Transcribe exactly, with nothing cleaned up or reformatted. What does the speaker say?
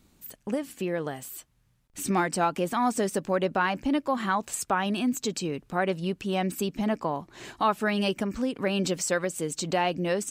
Live fearless. Smart Talk is also supported by Pinnacle Health Spine Institute, part of U P M C Pinnacle, offering a complete range of services to diagnose,